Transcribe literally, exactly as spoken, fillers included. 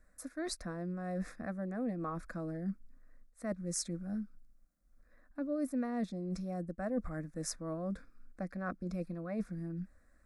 It's the first time I've ever known him off-color, said Wistruba. I've always imagined he had the better part of this world that could not be taken away from him.